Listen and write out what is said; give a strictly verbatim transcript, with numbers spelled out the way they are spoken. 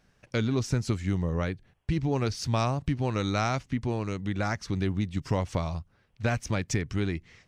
a little sense of humor, right? People want to smile, people want to laugh, people want to relax when they read your profile. That's my tip, really.